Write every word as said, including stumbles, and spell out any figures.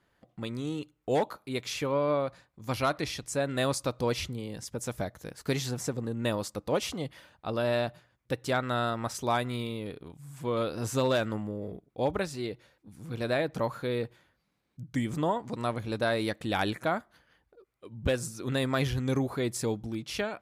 Мені ок, якщо вважати, що це не остаточні спецефекти. Скоріше за все, вони не остаточні, але Тетяна Маслані в зеленому образі виглядає трохи дивно. Вона виглядає як лялька, без, у неї майже не рухається обличчя,